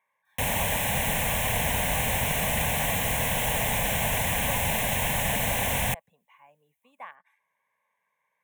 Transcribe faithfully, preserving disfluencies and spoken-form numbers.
品牌米菲达